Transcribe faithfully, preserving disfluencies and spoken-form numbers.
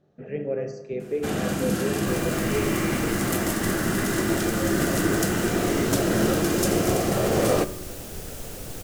Entering or escaping and the